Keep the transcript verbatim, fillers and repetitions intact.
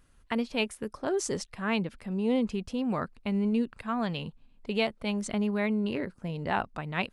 and it takes the closest kind of community teamwork in the newt colony to get things anywhere near cleaned up by night.